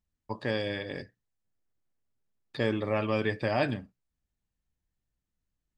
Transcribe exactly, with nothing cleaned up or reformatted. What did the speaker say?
que, que el Real Madrid este año.